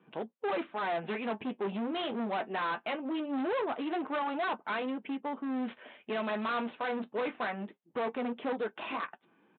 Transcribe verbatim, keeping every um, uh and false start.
boyfriends or, you know, people you meet and whatnot. And we knew, even growing up, I knew people whose, you know, my mom's friend's boyfriend broke in and killed her cat.